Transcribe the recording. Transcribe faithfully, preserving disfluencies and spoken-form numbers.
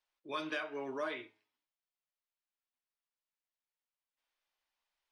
One that will write.